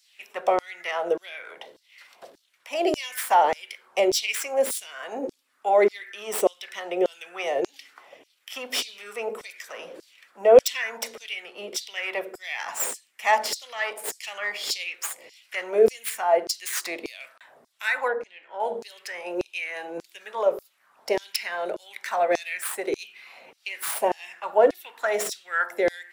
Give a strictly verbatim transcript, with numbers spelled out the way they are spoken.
take the barn down the road. Painting outside and chasing the sun, or your easel depending on the wind, keeps you moving quickly. No time to put in each blade of grass. Catch the lights, color, shapes, then move inside to the studio. I work in an old building in the middle of downtown Old Colorado City. It's uh, a wonderful place to work. There are